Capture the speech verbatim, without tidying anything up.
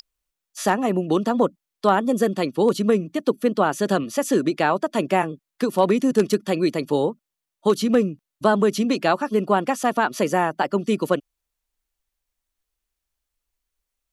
Sáng ngày bốn tháng một, Tòa án Nhân dân Thành phố Hồ Chí Minh tiếp tục phiên tòa sơ thẩm xét xử bị cáo Tất Thành Cang, cựu Phó Bí thư Thường trực Thành ủy Thành phố Hồ Chí Minh và mười chín bị cáo khác liên quan các sai phạm xảy ra tại Công ty Cổ phần